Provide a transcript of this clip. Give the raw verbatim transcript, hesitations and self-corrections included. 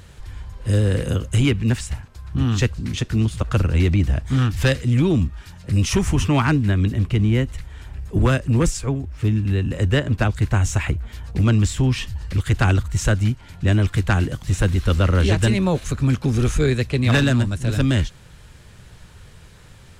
هي بنفسها بشكل بشكل مستقر هي بيدها. مم. فاليوم نشوفوا شنو عندنا من إمكانيات ونوسعوا في الأداء متاع القطاع الصحي وما نمسوش القطاع الاقتصادي، لأن القطاع الاقتصادي تضرر جدا. يعطيني موقفك من الكوفر فو إذا كان يعمل مثلا. لا لا ما ثماش